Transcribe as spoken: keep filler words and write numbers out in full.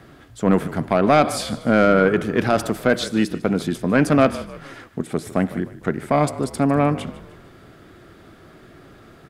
So when we compile that, uh, it, it has to fetch these dependencies from the internet, which was thankfully pretty fast this time around.